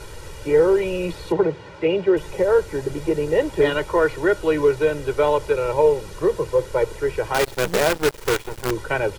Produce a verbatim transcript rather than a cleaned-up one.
scary, sort of dangerous character to be getting into. And of course, Ripley was then developed in a whole group of books by Patricia Highsmith as this person who kind of